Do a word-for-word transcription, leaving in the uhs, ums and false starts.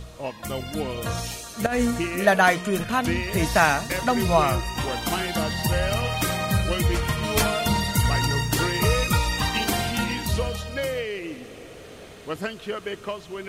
Đây là đài truyền thanh thị xã Đông Hòa.